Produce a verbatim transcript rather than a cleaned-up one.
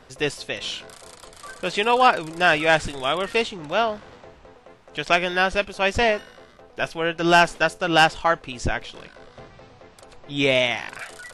is this fish. Because you know what? Now you're asking why we're fishing. Well, just like in the last episode I said, that's where the last, that's the last heart piece actually. Yeah.